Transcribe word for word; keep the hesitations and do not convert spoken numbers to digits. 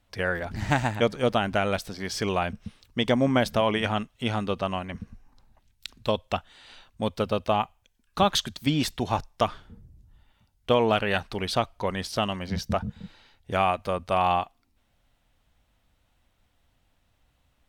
ja jotain tällaista siis sillain, mikä mun mielestä oli ihan, ihan tota noin, niin, totta, mutta tota, kaksikymmentäviisituhatta dollaria tuli sakkoa niistä sanomisista, ja tota,